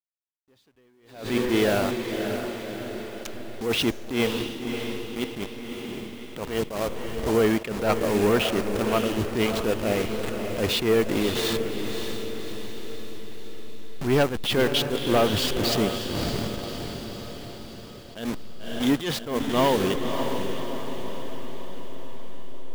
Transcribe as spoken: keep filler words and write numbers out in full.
Yesterday we were having the uh, worship team meeting, talking about the way we conduct our worship, and one of the things that I, I shared is we have a church that loves to sing, and you just don't know it.